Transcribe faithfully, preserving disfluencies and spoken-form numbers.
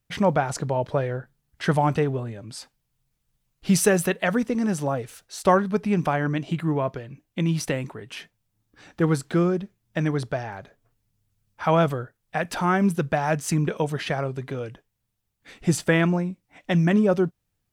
professional basketball player Trevonte Williams. He says that everything in his life started with the environment he grew up in, in East Anchorage. There was good and there was bad. However, at times the bad seemed to overshadow the good. His family and many other